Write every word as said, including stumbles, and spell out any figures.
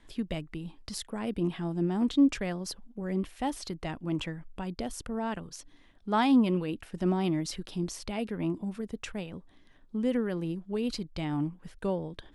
Hugh Begbie, describing how the mountain trails were infested that winter by desperados, lying in wait for the miners who came staggering over the trail, literally weighted down with gold.